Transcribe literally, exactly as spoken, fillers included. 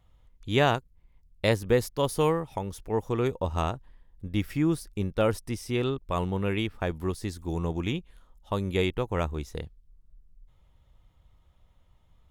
ইয়াক এছবেষ্টছৰ সংস্পৰ্শলৈ অহা ডিফিউজ ইণ্টাৰষ্টিচিয়েল পালমোনৰী ফাইব্ৰোচিছ গৌণ বুলি সংজ্ঞায়িত কৰা হৈছে।